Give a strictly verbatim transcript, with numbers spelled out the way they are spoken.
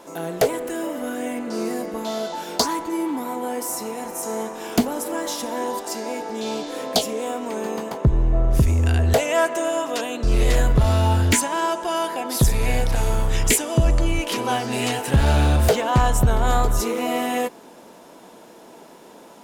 А летовое небо отнимало сердце, возвращая в те дни, где мы. Фиолетовое небо, запахами цветов, сотни километров я знал, где